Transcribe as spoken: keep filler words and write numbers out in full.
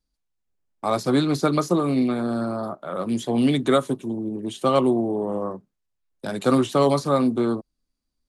على سبيل المثال مثلا آه، مصممين الجرافيك اللي بيشتغلوا، آه، يعني كانوا بيشتغلوا مثلا